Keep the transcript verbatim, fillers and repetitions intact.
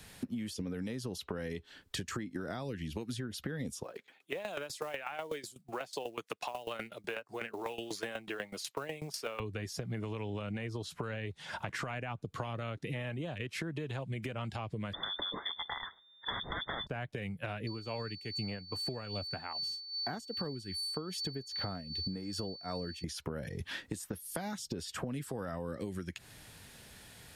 use some of their nasal spray to treat your allergies. What was your experience like? Yeah, that's right. I always wrestle with the pollen a bit when it rolls in during the spring. So they sent me the little uh, nasal spray. I tried out the product, and yeah, it sure did help me get on top of my acting. Uh, it was already kicking in before I left the house. Astepro is a first-of-its-kind nasal allergy spray. It's the fastest twenty-four hour over the